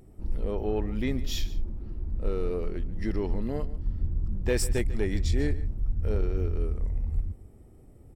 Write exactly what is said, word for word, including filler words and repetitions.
o linç e, güruhunu destekleyici, e,